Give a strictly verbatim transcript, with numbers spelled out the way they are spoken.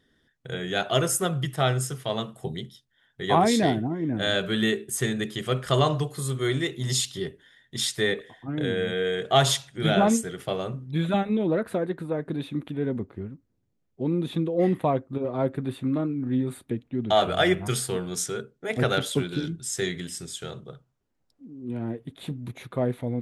Ee, yani arasından bir tanesi falan komik ya da Aynen, şey aynen. e, böyle senin de keyif var. Kalan dokuzu böyle ilişki işte Aynen. e, aşk Düzen reelsleri falan. düzenli olarak sadece kız arkadaşımkilere bakıyorum. Onun dışında on farklı arkadaşımdan Reels bekliyordur Abi şu an yani. ayıptır sorması. Ne kadar Açıp bakayım. süredir sevgilisiniz şu anda? Yani iki buçuk ay falan